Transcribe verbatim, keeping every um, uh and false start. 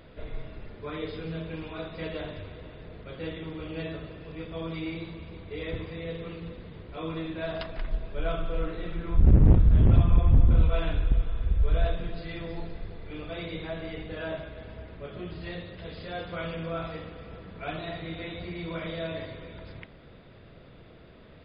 وهي سنة مؤكدة وتجب النذر بقوله هي أضحية أو لله والأفضل الإبل البقر كالغنم ولا تجزئ من غير هذه الثلاث وتجزئ الشاة عن الواحد عن أهل بيته وعياله.